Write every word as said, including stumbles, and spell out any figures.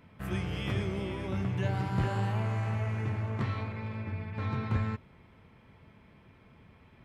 For you and I.